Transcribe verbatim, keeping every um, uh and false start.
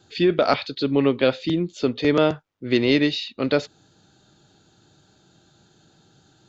viel beachtete Monographien zum Thema Venedig und das